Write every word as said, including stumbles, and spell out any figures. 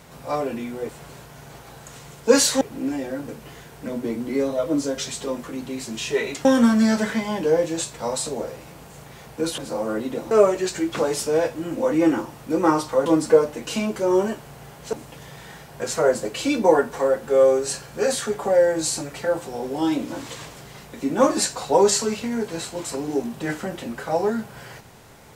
ought to be right. This one in there, but no big deal. That one's actually still in pretty decent shape. One, on the other hand, I just toss away. This one's already done. So I just replace that, and what do you know? The mouse part. This one's got the kink on it. So as far as the keyboard part goes, this requires some careful alignment. If you notice closely here, this looks a little different in color.